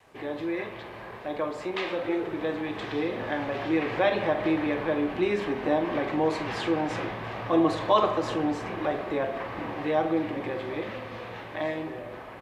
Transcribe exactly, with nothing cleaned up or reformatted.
Graduate, like our seniors are going to graduate today, and like we are very happy, we are very pleased with them. Like most of the students, almost all of the students, like they are they are going to be graduate, and